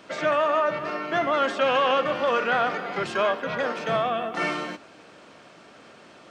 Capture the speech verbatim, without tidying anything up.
شاد به ما شاد و خورم تو شاخ شمشاد